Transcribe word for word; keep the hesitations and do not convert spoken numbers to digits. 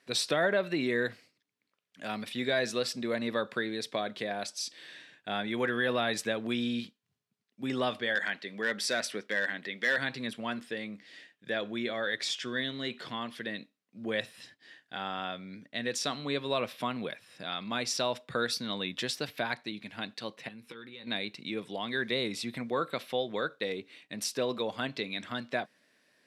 the start of the year, um, if you guys listened to any of our previous podcasts, uh, you would have realized that we we love bear hunting. We're obsessed with bear hunting. Bear hunting is one thing that we are extremely confident with, um, and it's something we have a lot of fun with. Uh, myself personally, just the fact that you can hunt till ten thirty at night, you have longer days, you can work a full work day and still go hunting and hunt that